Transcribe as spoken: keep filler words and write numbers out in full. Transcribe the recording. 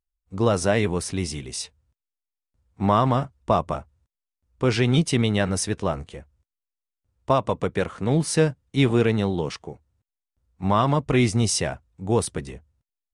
Глаза его слезились. «Мама, папа, пожените меня на Светланке». Папа поперхнулся и выронил ложку. Мама, произнеся: «Господи,